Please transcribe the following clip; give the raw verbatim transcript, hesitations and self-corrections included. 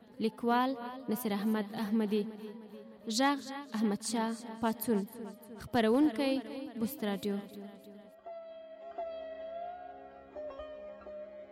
لیکوال نصیر احمد احمدی، غږ احمد شاه پاڅون، خپرونکی بوست رادیو.